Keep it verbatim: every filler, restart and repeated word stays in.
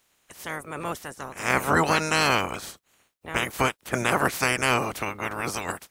serve mimosas all the time. Everyone knows. No. Bigfoot can never say no to a good resort.